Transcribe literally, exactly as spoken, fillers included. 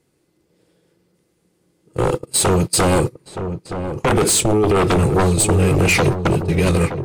Uh, so it's uh, so it's uh, quite a bit smoother than it was when I initially put it together.